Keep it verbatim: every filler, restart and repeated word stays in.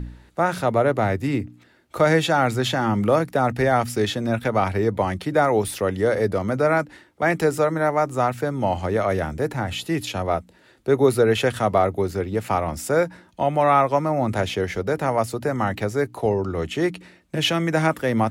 و خبر بعدی، کاهش ارزش املاک در پی افزایش نرخ بهره بانکی در استرالیا ادامه دارد و انتظار می‌رود ظرف ماه‌های آینده تشدید شود. به گزارش خبرگزاری فرانسه، آمار و ارقام منتشر شده توسط مرکز کورلوجیک نشان می‌دهد قیمت